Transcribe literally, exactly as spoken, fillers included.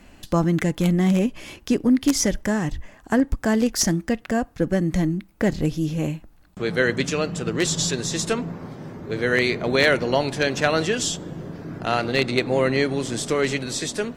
पॉवेन का कहना है कि उनकी सरकार अल्पकालिक संकट का प्रबंधन कर रही है। We're very vigilant to the risks in the system. We're very aware of the long-term challenges and the need to get more renewables and storage into the system.